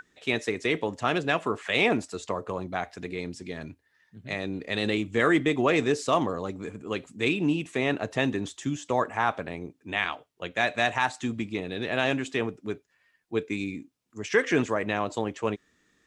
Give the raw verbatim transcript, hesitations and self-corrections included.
can't say it's April. The time is now for fans to start going back to the games again. Mm-hmm. And and in a very big way this summer, like like they need fan attendance to start happening now. Like that that has to begin. And and I understand with with with the restrictions right now, it's only twenty